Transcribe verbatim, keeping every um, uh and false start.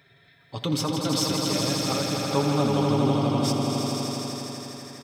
O tom samotném světě, ale i v tomhle modelu.